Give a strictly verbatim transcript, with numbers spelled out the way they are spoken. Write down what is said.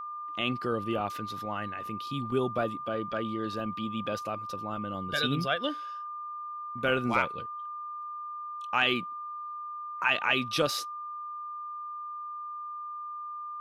anchor of the offensive line. I think he will, by the, by by year's end, be the best offensive lineman on the Better team. Better than Zeitler? Better than wow. Zeitler. I, I, I just